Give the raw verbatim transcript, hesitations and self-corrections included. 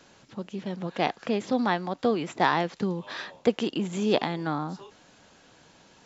forgive and forget. Okay, so my motto is that I have to take it easy and uh